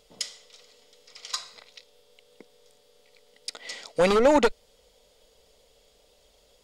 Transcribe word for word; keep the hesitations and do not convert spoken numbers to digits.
When you load